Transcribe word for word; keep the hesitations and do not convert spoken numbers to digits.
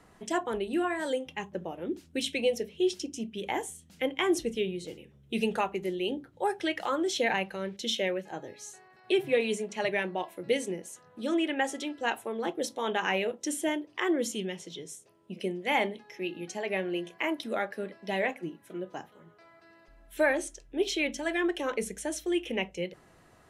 Tap on the U R L link at the bottom, which begins with H T T P S and ends with your username. You can copy the link or click on the share icon to share with others. If you're using Telegram Bot for Business, you'll need a messaging platform like Respond dot i o to send and receive messages. You can then create your Telegram link and Q R code directly from the platform. First, make sure your Telegram account is successfully connected.